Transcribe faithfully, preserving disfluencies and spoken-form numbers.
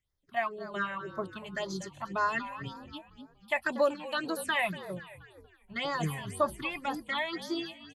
para uma oportunidade de trabalho e que acabou não dando certo, né? Assim, sofri bastante,